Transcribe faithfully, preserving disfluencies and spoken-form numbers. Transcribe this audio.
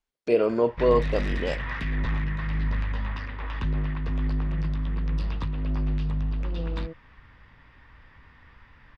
pero no puedo caminar.